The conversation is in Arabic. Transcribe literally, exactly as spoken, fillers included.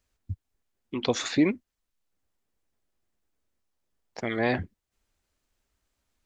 مطففين. تمام.